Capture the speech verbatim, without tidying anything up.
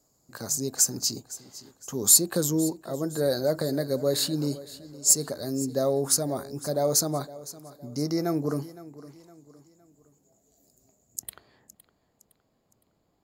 ka zai kasance. To sai ka zo abinda za ka yi na gaba shine sai ka ɗan dawo sama. In ka dawo sama daidai nan gurin